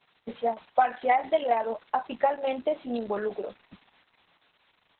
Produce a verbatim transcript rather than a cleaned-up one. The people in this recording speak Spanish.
parcial del grado apicalmente sin involucro.